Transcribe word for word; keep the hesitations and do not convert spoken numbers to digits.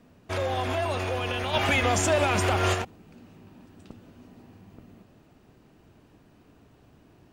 Tuo on melkoinen apina selästä.